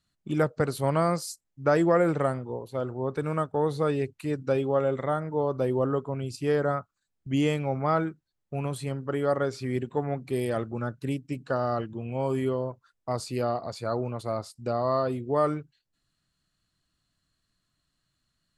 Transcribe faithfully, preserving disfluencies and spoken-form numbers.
y las personas, da igual el rango, o sea, el juego tiene una cosa y es que da igual el rango, da igual lo que uno hiciera, bien o mal, uno siempre iba a recibir como que alguna crítica, algún odio hacia, hacia uno, o sea, daba igual